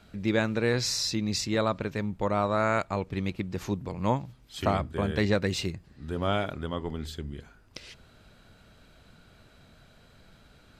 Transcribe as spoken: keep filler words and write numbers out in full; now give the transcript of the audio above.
Divendres s'inicia la pretemporada al primer equip de futbol, no? Sí, està de... plantejat així. Demà, demà comencem ja.